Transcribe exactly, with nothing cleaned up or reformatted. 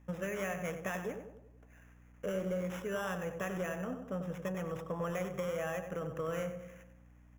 de viaje a Italia. Él es ciudadano italiano, entonces tenemos como la idea de pronto de